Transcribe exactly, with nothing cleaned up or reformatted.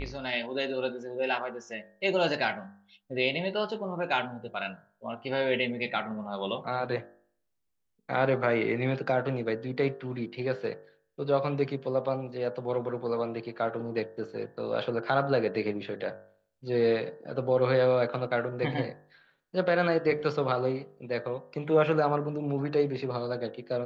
কিছু নাই, হুদাই দৌড়াইতেছে, হুদাই লাফাইতেছে, এগুলো হচ্ছে কার্টুন। কিন্তু এনিমে তো হচ্ছে কোনোভাবে কার্টুন হতে পারে না। তোমার কিভাবে এনিমে কে কার্টুন মনে হয় বলো? আরে আরে ভাই, এনিমে তো কার্টুনই ভাই, দুইটাই টুডি, ঠিক আছে। তো যখন দেখি পোলাপান, যে এত বড় বড় পোলাপান দেখি কার্টুনই দেখতেছে, তো আসলে খারাপ লাগে দেখে বিষয়টা, যে এত বড় হয়েও এখনো কার্টুন দেখে। যে প্যারা নাই, দেখতেছো ভালোই দেখো, কিন্তু আসলে আমার কিন্তু মুভিটাই বেশি ভালো লাগে আর কি। কারণ